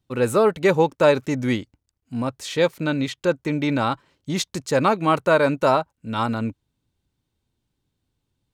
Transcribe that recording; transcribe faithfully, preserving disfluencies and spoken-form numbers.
ರೆಸಾರ್ಟ್ಗೆ ಹೋಗ್ತಾ ಇರ್ತಿದ್ವಿ ಮತ್ ಶೆಫ್ ನನ್ ಇಷ್ಟದ್ ತಿಂಡಿನ ಇಷ್ಟ್ ಚೆನ್ನಾಗ್ ಮಾಡ್ತಾರೆ ಅಂತ ನಾನ್ ಅನ್ಕೊಂಡೇ ಇರ್ಲಿಲ್ಲ.